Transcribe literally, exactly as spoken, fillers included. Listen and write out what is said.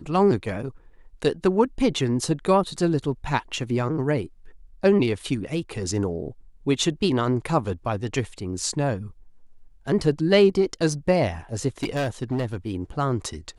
long ago that the wood pigeons had got at a little patch of young rape, only a few acres in all, which had been uncovered by the drifting snow, and had laid it as bare as if the earth had never been planted.